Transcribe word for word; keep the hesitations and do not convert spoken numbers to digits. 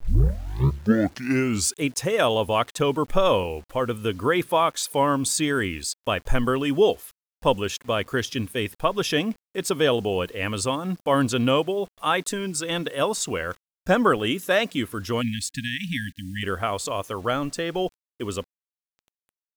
book is A Tale of October Poe, part of the Gray Fox Farm series by Pemberley Wolf. Published by Christian Faith Publishing, it's available at Amazon, Barnes and Noble, iTunes, and elsewhere. Pemberley, thank you for joining us today here at the Reader House Author Roundtable. It was a